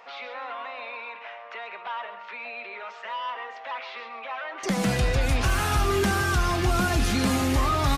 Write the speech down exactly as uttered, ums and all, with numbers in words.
You don't need, take a bite and feed your satisfaction guarantee.